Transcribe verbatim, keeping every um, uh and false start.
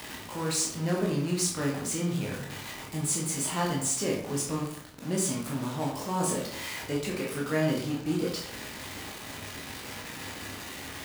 Of course, nobody knew Sprague was in here, and since his hat and stick was both missing from the hall closet, they took it for granted he'd beat it.